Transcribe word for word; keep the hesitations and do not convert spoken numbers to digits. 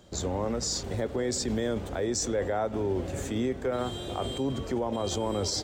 Amazonas, em reconhecimento a esse legado que fica, a tudo que o Amazonas